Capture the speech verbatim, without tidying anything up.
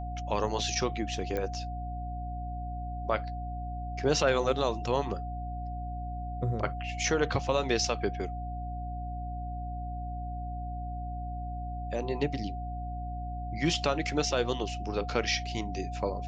Aroması çok yüksek, evet. Bak. Kümes hayvanlarını aldın, tamam mı? Hı hı. Bak şöyle kafadan bir hesap yapıyorum. Yani ne bileyim. yüz tane kümes hayvanın olsun burada, karışık hindi falan